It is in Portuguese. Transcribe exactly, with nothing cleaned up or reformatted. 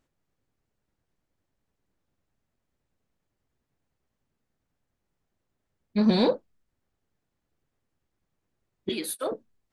Uhum, isso.